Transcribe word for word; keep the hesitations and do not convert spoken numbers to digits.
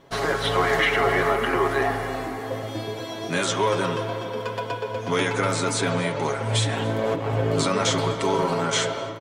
Слідство, якщо гинуть люди. Не згоден, бо якраз за це ми і боремося. За нашу культуру, наш